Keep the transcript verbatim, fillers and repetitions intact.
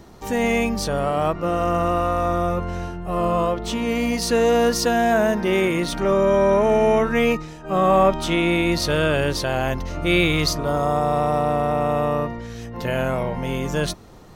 Things above, of Jesus and His glory, of Jesus and His love. Tell me the